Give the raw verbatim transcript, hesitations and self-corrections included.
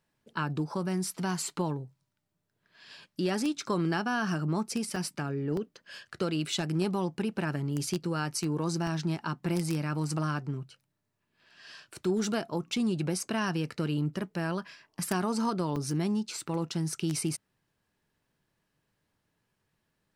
a duchovenstva spolu. Jazyčkom na váhach moci sa stal ľud, ktorý však nebol pripravený situáciu rozvážne a prezieravo zvládnuť. V túžbe odčiniť bezprávie, ktorým trpel, sa rozhodol zmeniť spoločenský systém.